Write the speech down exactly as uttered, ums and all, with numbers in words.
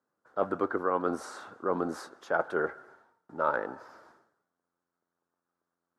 of the book of Romans, Romans chapter nine.